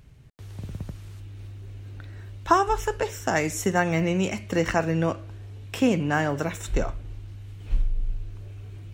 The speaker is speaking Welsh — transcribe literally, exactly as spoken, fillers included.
Pa fath o bethau sydd angen i ni edrych arnyn nhw cyn ail-ddrafftio?